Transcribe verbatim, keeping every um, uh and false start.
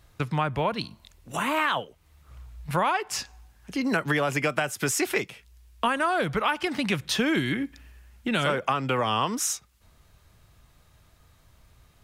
of my body. Wow. Right? I didn't realise it got that specific. I know, but I can think of two, you know. So underarms.